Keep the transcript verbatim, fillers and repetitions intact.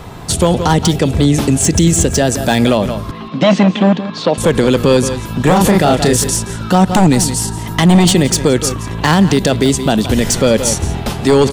from I T companies in cities such as Bangalore. These include software developers, graphic artists, cartoonists, animation experts, and database management experts. They also